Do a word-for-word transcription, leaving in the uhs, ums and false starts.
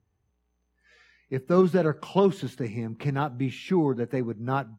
If those that are closest to Him cannot be sure that they would not